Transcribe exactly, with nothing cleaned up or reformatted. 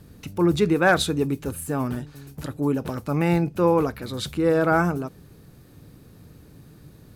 tipologie diverse di abitazione, tra cui l'appartamento, la casa schiera, la